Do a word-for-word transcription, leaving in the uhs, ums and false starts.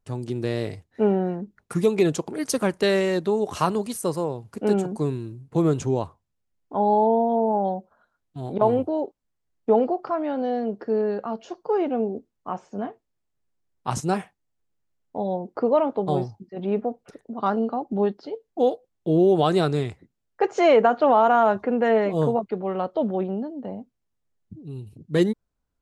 경기인데 음, 그 경기는 조금 일찍 할 때도 간혹 있어서 그때 음. 조금 보면 좋아. 어, 어, 어. 영국, 영국 하면은 그, 아, 축구 이름 아스날? 아스날? 어, 그거랑 또 뭐 있었지? 어. 리버풀, 뭐 아닌가? 뭐였지? 어? 오, 많이 안 해. 그치, 나 좀 알아. 근데 어. 그거밖에 몰라. 또 뭐 있는데? 음.